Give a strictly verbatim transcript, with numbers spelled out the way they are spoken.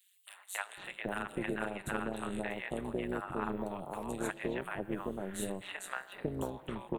양식이나 배상이나 전세의 돈이나 아무것도 가지지 말며 십만 신도 두 번